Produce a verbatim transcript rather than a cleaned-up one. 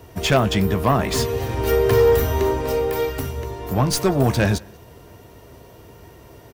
charging device. Once the water has